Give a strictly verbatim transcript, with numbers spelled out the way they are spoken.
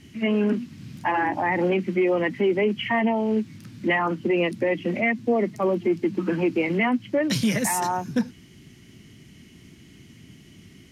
Uh, I had an interview on a T V channel. Now I'm sitting at Bergen Airport. Apologies if you can hear the announcement. Yes. Uh,